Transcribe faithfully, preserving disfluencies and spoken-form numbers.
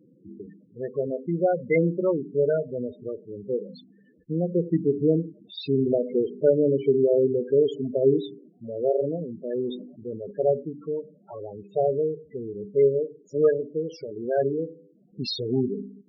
reconocida dentro y fuera de nuestras fronteras. Una Constitución sin la que España no sería hoy lo que es, un país moderno, un país democrático, avanzado, europeo, fuerte, solidario y seguro.